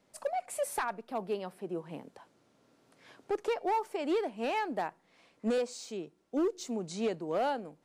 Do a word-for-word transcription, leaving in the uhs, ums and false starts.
Mas como é que se sabe que alguém auferiu renda? Porque o auferir renda, neste último dia do ano,